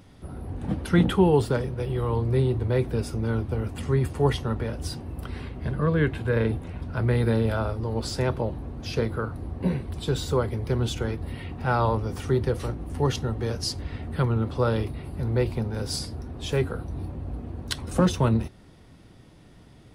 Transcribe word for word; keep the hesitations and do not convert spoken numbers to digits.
Three tools that, that you'll need to make this, and there, there are three Forstner bits. And earlier today, I made a uh, little sample shaker just so I can demonstrate how the three different Forstner bits come into play in making this shaker. The first one